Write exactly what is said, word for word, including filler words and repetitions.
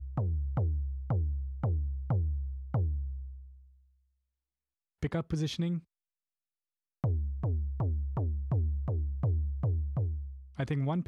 Pickup positioning. I think one